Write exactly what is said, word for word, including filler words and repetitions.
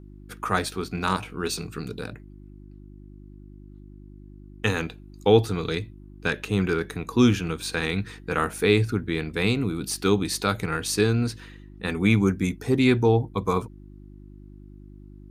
if Christ was not risen from the dead. And ultimately, that came to the conclusion of saying that our faith would be in vain, we would still be stuck in our sins, and we would be pitiable above